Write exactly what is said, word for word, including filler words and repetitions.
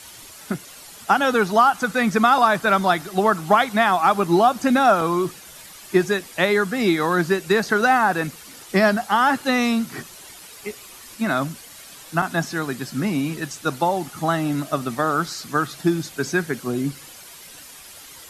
I know there's lots of things in my life that I'm like, Lord, right now, I would love to know, is it A or B, or is it this or that? And and I think, it, you know, not necessarily just me, it's the bold claim of the verse, verse two specifically.